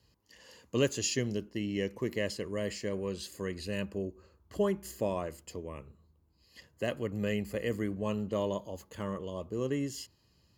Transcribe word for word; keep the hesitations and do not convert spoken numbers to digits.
But let's assume that the uh, quick asset ratio was, for example, zero point five to one. That would mean for every one dollar of current liabilities,